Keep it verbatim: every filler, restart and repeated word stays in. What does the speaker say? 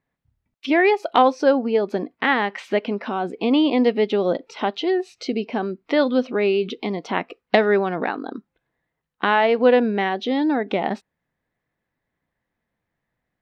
Furious also wields an axe that can cause any individual it touches to become filled with rage and attack everyone around them. I would imagine or guess